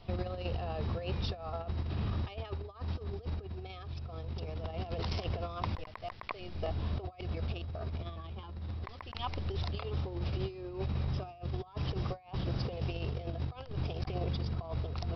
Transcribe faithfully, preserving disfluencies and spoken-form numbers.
a really uh, great job. I have lots of liquid mask on here that I haven't taken off yet. That saves the, the white of your paper. And I have, looking up at this beautiful view, so I have lots of grass that's going to be in the front of the painting, which is called the, the